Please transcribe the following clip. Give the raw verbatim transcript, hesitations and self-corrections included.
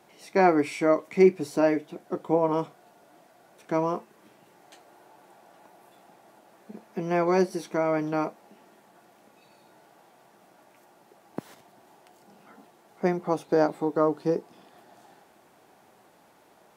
Let's go over a shot. Keeper saved a corner to come up. And now where's this guy end up? I think possibly out for a goal kick.